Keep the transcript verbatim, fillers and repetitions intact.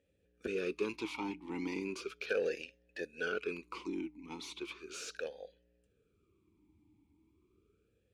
The identified remains of Kelly did not include most of his skull.